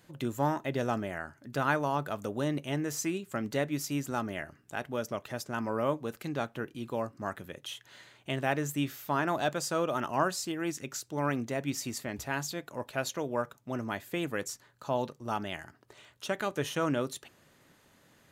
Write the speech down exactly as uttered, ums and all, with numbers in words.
Du vent et de la mer, Dialogue of the Wind and the Sea from Debussy's La Mer. That was L'Orchestre Lamoureux with conductor Igor Markovich. And that is the final episode on our series exploring Debussy's fantastic orchestral work, one of my favorites, called La Mer. Check out the show notes